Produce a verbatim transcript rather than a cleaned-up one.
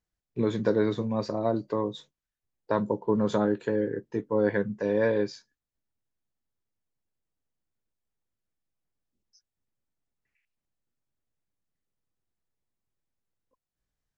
los intereses son más altos, tampoco uno sabe qué tipo de gente es.